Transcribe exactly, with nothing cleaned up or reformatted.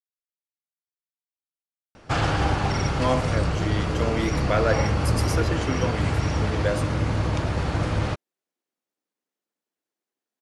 Nossa, de John Wick, bailarina. Não sei se você assistiu John Wick, o universo.